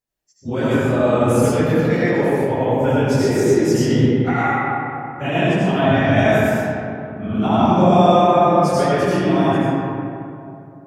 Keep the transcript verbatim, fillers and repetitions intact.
with a certificate of authenticity, and I have number twenty-nine.